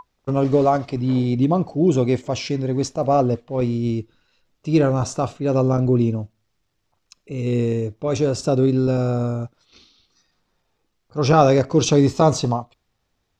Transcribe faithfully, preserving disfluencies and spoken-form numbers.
il gol anche di, di Mancuso che fa scendere questa palla e poi tira una staffilata all'angolino. E poi c'è stato il uh, Crociata che accorcia le distanze, ma